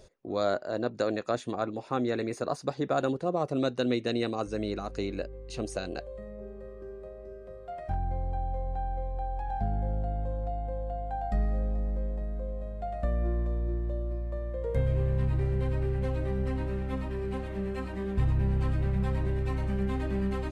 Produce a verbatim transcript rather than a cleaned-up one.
ونبدأ النقاش مع المحامية لميس الأصبحي بعد متابعة المادة الميدانية مع الزميل عقيل شمسان.